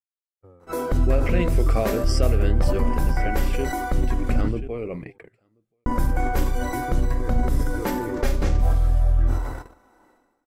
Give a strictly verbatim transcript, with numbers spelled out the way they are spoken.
While playing for Cardiff, Sullivan served an apprenticeship to become a boilermaker.